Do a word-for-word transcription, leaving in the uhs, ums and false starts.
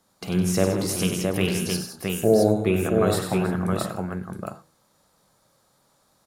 contains several distinct themes, four being the most common, most common number.